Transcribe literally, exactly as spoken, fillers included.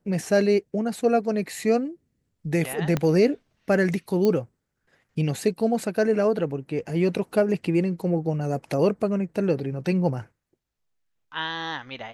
me sale una sola conexión de, f- ¿Ya? de poder para el disco duro. Y no sé cómo sacarle la otra porque hay otros cables que vienen como con adaptador para conectarle otro y no tengo más. Ah, mira,